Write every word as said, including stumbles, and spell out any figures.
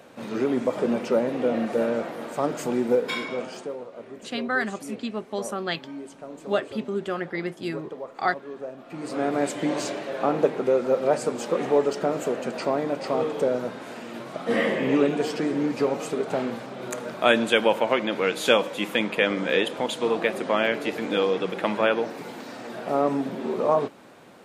Chamber and hopes to keep a pulse on like what people who don't agree with you are. M Ps and M S Ps and the, the, the rest of the Scottish Borders Council to try and attract uh, new industry, new jobs to the town. And uh, well, for Horton Knitwear itself, do you think um, it is possible they'll get a buyer? Do you think they'll, they'll become viable? Um,